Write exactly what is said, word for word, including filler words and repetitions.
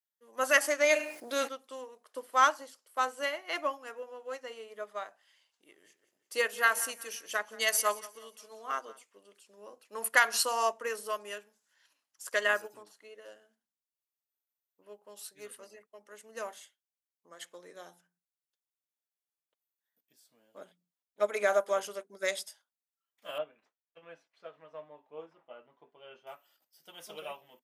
Mas essa ideia de, de tu, que tu fazes, isso que tu fazes é, é bom, é bom, uma boa ideia ir a va- ter já sítios, já conheces alguns produtos num lado, outros produtos no outro. Não ficarmos só presos ao mesmo. Se calhar vou Exatamente. conseguir, eh, vou conseguir fazer Exatamente. compras melhores, com mais qualidade. Isso mesmo. Olha, obrigada pela ajuda que me deste. Ah, bem. Também se precisares mais alguma coisa, pá, nunca paguei já. Se também Ok. saber alguma